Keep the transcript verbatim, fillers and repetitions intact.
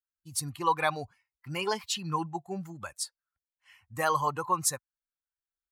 tisíc kilogramů k nejlehčím notebookům vůbec. Dell ho dokonce